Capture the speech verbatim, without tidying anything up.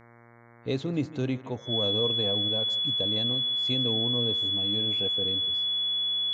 Es un histórico jugador de Audax Italiano, siendo uno de sus mayores referentes.